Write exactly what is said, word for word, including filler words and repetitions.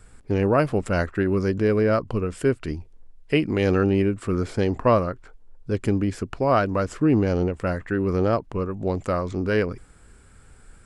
In a rifle factory with a daily output of fifty, eight men are needed for the same product that can be supplied by three men in a factory with an output of one thousand daily.